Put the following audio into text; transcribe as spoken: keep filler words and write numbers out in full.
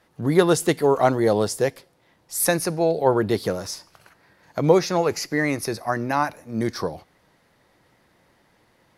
realistic or unrealistic, sensible or ridiculous. Emotional experiences are not neutral.